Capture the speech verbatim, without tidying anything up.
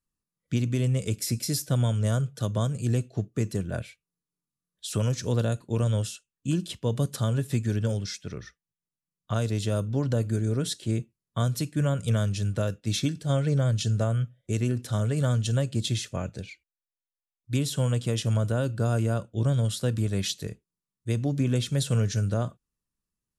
Birbirini eksiksiz tamamlayan taban ile kubbedirler. Sonuç olarak Uranos ilk baba tanrı figürünü oluşturur. Ayrıca burada görüyoruz ki Antik Yunan inancında dişil tanrı inancından eril tanrı inancına geçiş vardır. Bir sonraki aşamada Gaia Uranos'la birleşti ve bu birleşme sonucunda